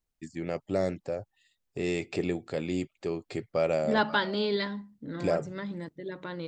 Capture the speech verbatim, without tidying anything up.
de una planta, eh, que el eucalipto, que para La panela, no la, más imagínate la panela.